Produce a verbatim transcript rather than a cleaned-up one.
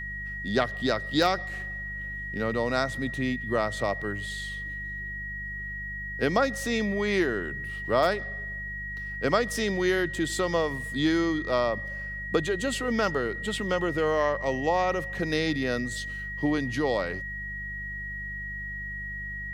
Yuck, yuck, yuck. You know, don't ask me to eat grasshoppers. It might seem weird, right? It might seem weird to some of you, uh, but j- just remember, just remember there are a lot of Canadians who enjoy